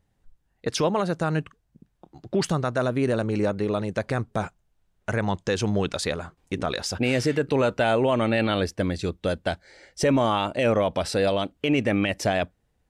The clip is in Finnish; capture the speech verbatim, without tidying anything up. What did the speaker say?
Et suomalaisethan nyt kustantaa tällä viidellä miljardilla niitä kämppäremontteja sun muita siellä Italiassa. Niin ja sitten tulee tämä luonnon ennallistamisjuttu, että se maa Euroopassa, jolla on eniten metsää ja